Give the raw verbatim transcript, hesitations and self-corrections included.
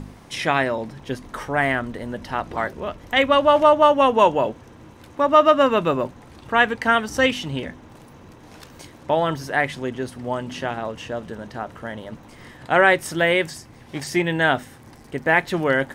child just crammed in the top part. Whoa. Hey, whoa, whoa, whoa, whoa, whoa, whoa, whoa. Whoa, whoa, whoa, whoa, whoa, whoa, whoa. Private conversation here. Ball arms is actually just one child shoved in the top cranium. Alright, slaves. We've seen enough. Get back to work,